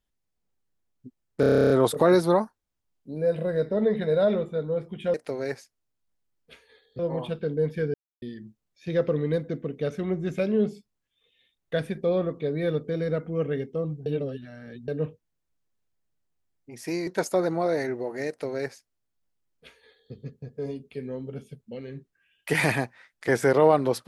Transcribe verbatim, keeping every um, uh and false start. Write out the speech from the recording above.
¿De los cuales, bro? El reggaetón en general, o sea, no he escuchado Esto ves. mucha tendencia de que siga prominente, porque hace unos diez años casi todo lo que había en la tele era puro reggaetón, ya, no, ya, ya no. Y sí, ahorita está de moda el bogueto, ¿ves? Ay, qué nombres se ponen. Que, que se roban los